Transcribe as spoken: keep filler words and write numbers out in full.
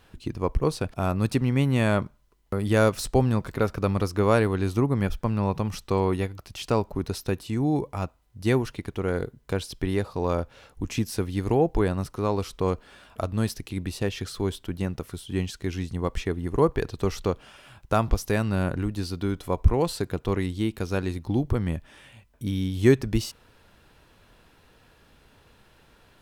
какие-то вопросы. А, но, тем не менее, я вспомнил, как раз, когда мы разговаривали с другом, я вспомнил о том, что я как-то читал какую-то статью от девушки, которая, кажется, переехала учиться в Европу, и она сказала, что одно из таких бесящих свойств студентов и студенческой жизни вообще в Европе — это то, что там постоянно люди задают вопросы, которые ей казались глупыми, и ее это бесит.